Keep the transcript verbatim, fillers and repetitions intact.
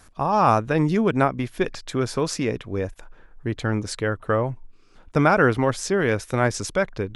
"Ah, then you would not be fit to associate with," returned the Scarecrow. "The matter is more serious than I suspected.